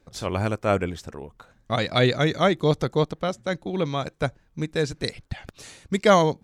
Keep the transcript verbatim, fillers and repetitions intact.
Se on lähellä täydellistä ruokaa. Ai, ai, ai, ai kohta, kohta päästään kuulemaan, että miten se tehdään. Mikä on